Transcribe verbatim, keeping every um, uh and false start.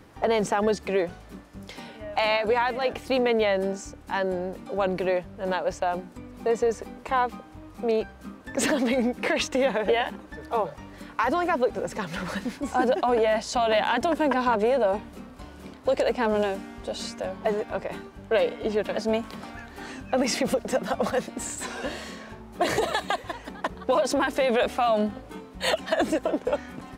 And then Sandwich grew. Uh, we had like three minions and one grew, and that was Sam. This is Cav, me, Sam and Kirsty out. Yeah. Oh, I don't think I've looked at this camera once. I oh yeah, sorry, I don't think I have either. Look at the camera now, just uh, is it, okay. Right, it's your turn. It's me. At least we've looked at that once. What's my favourite film? I don't know.